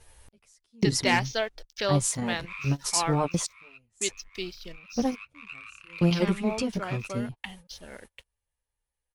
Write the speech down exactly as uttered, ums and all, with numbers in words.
The Excuse me, desert I fills said, man's must heart suavest with voice. visions. But I think I see a Where have your camel driver difficulty? answered.